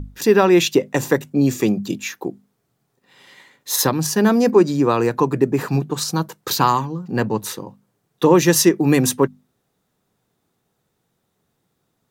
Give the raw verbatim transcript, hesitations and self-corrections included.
Přidal ještě efektní fintičku. Sam se na mě podíval, jako kdybych mu to snad přál, nebo co. To, že si umím spočítat.